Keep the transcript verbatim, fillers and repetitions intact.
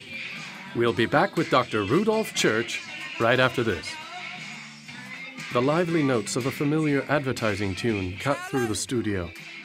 We'll be back with Doctor Rudolph Church right after this. The lively notes of a familiar advertising tune cut through the studio.